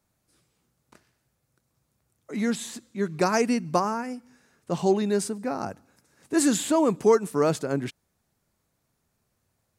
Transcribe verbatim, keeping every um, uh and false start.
You're, you're guided by the holiness of God. This is so important for us to understand.